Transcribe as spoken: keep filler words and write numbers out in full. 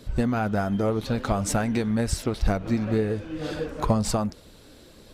یه معدندار بتونه کانسنگ مس رو تبدیل به کانسانت